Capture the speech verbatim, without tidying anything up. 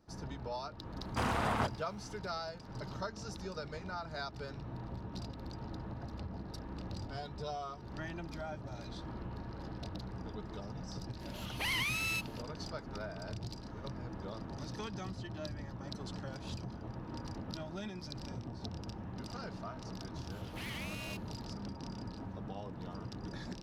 to be bought, a dumpster dive, a Craigslist deal that may not happen, and uh, random drive-bys. With guns? Don't expect that. We don't have guns. Let's go dumpster diving at Michael's craft store. No, linens and things. You'll probably find some good shit. Some, a ball of yarn.